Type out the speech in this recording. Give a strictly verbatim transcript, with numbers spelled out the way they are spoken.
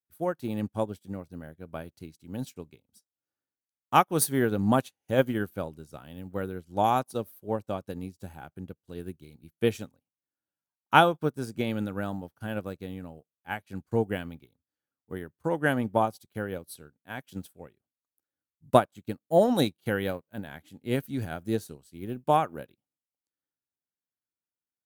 fourteen and published in North America by Tasty Minstrel Games. Aquasphere is a much heavier felt design and where there's lots of forethought that needs to happen to play the game efficiently. I would put this game in the realm of kind of like a, you know, action programming game, where you're programming bots to carry out certain actions for you. But you can only carry out an action if you have the associated bot ready.